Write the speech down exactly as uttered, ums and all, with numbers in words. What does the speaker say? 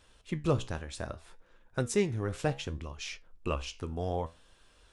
She blushed at herself, and seeing her reflection blush, blushed the more.